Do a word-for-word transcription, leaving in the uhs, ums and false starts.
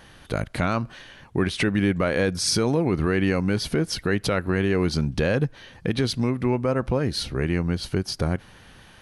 dot com. We're distributed by Ed Silla with Radio Misfits. Great Talk Radio isn't dead. It just moved to a better place. Radio Misfits dot com.